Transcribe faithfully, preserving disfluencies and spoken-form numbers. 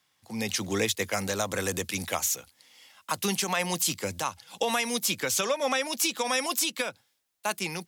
cum ne ciugulește candelabrele de prin casă. Atunci o maimuțică, da, o maimuțică, să luăm o maimuțică, o maimuțică! Tati, nu